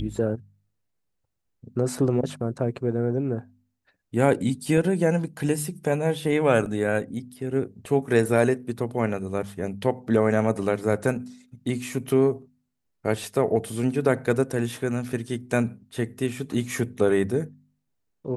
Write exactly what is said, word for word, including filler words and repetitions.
Güzel. Nasıldı maç? Ben takip edemedim de. Ya ilk yarı yani bir klasik Fener şeyi vardı ya. İlk yarı çok rezalet bir top oynadılar. Yani top bile oynamadılar. Zaten ilk şutu kaçta otuzuncu dakikada Talisca'nın frikikten çektiği şut ilk şutlarıydı.